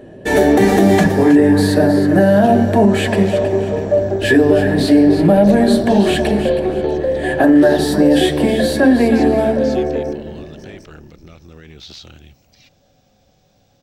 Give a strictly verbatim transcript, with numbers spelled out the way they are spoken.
У леса на опушке жила зима в избушке, она снежки солила.